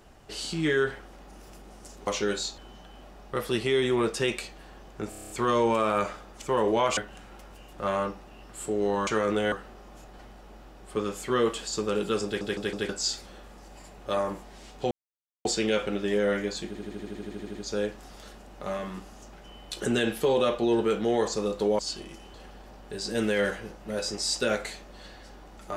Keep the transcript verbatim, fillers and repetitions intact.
here, washers. Roughly here, you want to take and throw uh, throw a washer on for on there for the throat, so that it doesn't it's um, pulsing up into the air, I guess you could, you could, you could, you could say. Um, and then fill it up a little bit more so that the washer is in there nice and stuck.